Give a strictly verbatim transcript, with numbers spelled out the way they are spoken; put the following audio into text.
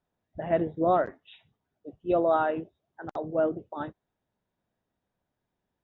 The head is large, with yellow eyes and a well-defined